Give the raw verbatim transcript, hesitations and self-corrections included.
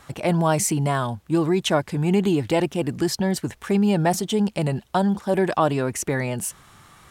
Like N Y C Now, you'll reach our community of dedicated listeners with premium messaging and an uncluttered audio experience.